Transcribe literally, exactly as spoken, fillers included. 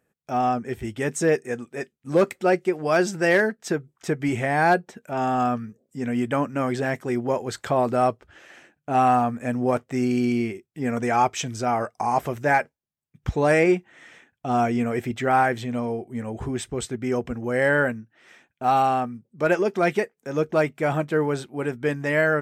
Um, if he gets it, it, it looked like it was there to, to be had. Um, you know, you don't know exactly what was called up, um, and what the, you know, the options are off of that play. Uh, you know, if he drives, you know, you know, who's supposed to be open where, and, um, but it looked like it, it looked like uh, Hunter was, would have been there